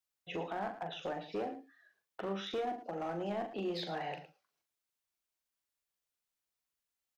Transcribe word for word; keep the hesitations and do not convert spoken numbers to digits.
jugar a Suècia, Rússia, Polònia i Israel.